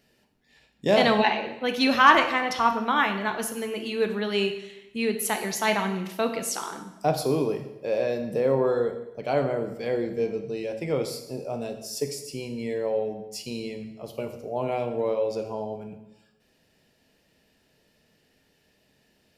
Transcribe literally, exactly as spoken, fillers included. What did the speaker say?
Yeah. In a way, like you had it kind of top of mind, and that was something that you would really, you would set your sight on, you'd focused on. Absolutely. And there were, like, I remember very vividly, I think I was on that sixteen year old team. I was playing for the Long Island Royals at home, and